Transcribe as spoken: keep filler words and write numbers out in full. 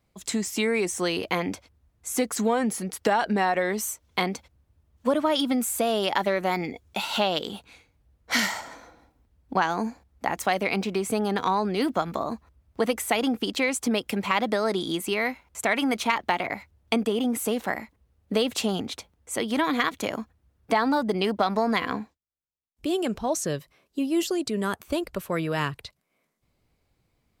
too seriously, and six one since that matters, and what do I even say other than, hey? Well, that's why they're introducing an all-new Bumble, with exciting features to make compatibility easier, starting the chat better, and dating safer. They've changed, so you don't have to. Download the new Bumble now. Being impulsive, you usually do not think before you act.